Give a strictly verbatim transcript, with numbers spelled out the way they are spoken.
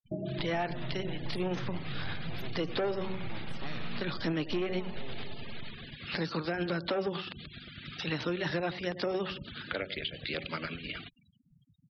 de arte, de triunfo, de todo, de los que me quieren, recordando a todos que les doy las gracias a todos. Gracias a ti, hermana mía.